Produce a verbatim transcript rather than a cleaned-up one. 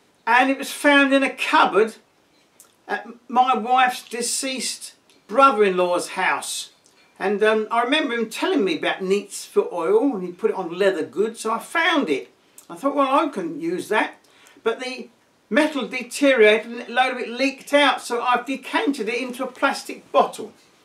and it was found in a cupboard at my wife's deceased brother-in-law's house. And um, I remember him telling me about neat's foot oil, and he put it on leather goods, so I found it. I thought, well, I can use that. But the metal deteriorated and a load of it leaked out, so I've decanted it into a plastic bottle.